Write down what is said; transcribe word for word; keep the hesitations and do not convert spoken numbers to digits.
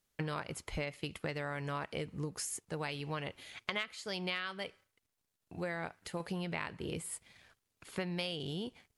or not it's perfect, whether or not it looks the way you want it. And actually, now that we're talking about this, for me,